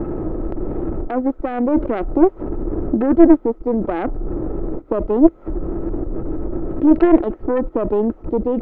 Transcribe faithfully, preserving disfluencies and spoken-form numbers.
As a standard practice, go to the System tab, Settings, click on Export Settings to take